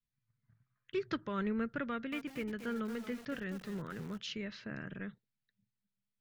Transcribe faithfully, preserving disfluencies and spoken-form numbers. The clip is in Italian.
Il toponimo è probabile dipenda dal nome del torrente omonimo, C F R.